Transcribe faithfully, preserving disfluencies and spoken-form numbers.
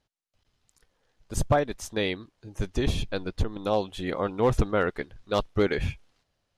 Despite its name, the dish and the terminology are North American, not British.